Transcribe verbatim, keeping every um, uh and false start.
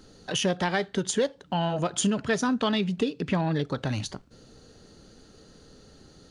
Je t'arrête tout de suite. On va, tu nous présentes ton invité et puis on l'écoute à l'instant.